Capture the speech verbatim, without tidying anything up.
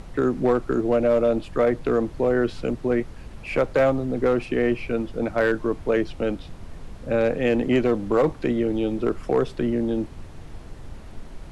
after workers went out on strike, their employers simply shut down the negotiations and hired replacements, uh, and either broke the unions or forced the union